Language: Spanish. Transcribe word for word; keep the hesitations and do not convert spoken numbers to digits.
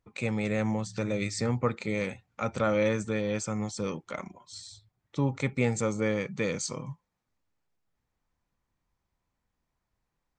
que miremos televisión porque a través de esa nos educamos. ¿Tú qué piensas de, de eso?